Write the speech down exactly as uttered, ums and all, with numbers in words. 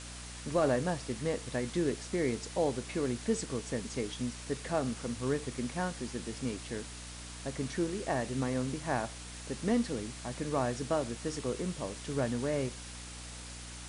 And while I must admit that I do experience all the purely physical sensations that come from horrific encounters of this nature, I can truly add in my own behalf that mentally I can rise above the physical impulse to run away.